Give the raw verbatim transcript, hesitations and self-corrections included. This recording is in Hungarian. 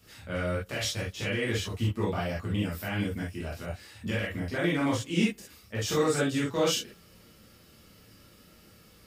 testet cserél, és akkor kipróbálják, hogy milyen felnőttnek, illetve gyereknek lenni. Na most itt egy sorozatgyilkos